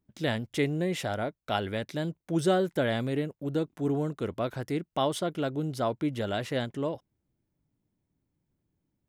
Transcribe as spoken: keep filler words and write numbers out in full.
तल्यान चेन्नय शाराक कालव्यातल्यान पुझाल तळ्यामेरेन उदक पुरवण करपाखातीर पावसाक लागून जावपी जलाशयांतलो